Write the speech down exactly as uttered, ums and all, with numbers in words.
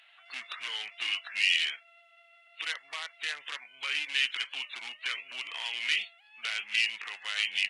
គឺក្នុងទល់គ្នាព្រះបាទទាំងប្រាំបីនៃព្រះពុទ្ធរូបទាំងបួនអង្គនេះដែលមានប្រវែងនេះ